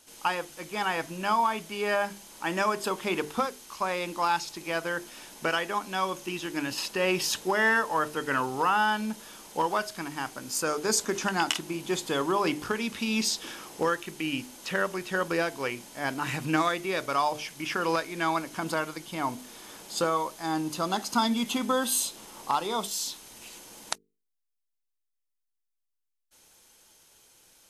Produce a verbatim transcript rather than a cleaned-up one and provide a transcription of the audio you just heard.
I have, again, I have no idea. I know it's okay to put clay and glass together, but I don't know if these are going to stay square or if they're going to run or what's going to happen. So this could turn out to be just a really pretty piece, or it could be terribly, terribly ugly, and I have no idea, but I'll be sure to let you know when it comes out of the kiln. So until next time, YouTubers, adios.